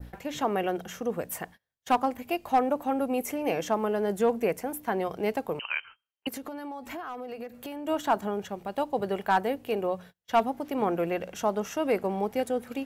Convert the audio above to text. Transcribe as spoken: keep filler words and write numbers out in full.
সম্মেলন শুরু হয়েছে। সকাল থেকে খণ্ড খণ্ড মিছিল নিয়ে সম্মেলনে যোগ দিয়েছেন স্থানীয় নেতাকর্মী। কিছুক্ষণের মধ্যে আওয়ামী লীগের কেন্দ্রীয় সাধারণ সম্পাদক ওবেদুল কাদের, কেন্দ্র সভাপতি মণ্ডলীর সদস্য বেগম মতিয়া চৌধুরী,